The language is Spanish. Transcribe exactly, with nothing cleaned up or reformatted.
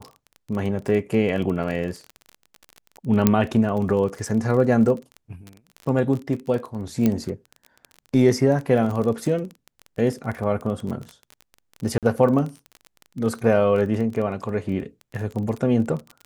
Imagínate que alguna vez una máquina o un robot que estén desarrollando Ujú. tome algún tipo de conciencia y decida que la mejor opción es acabar con los humanos. De cierta forma, los creadores dicen que van a corregir ese comportamiento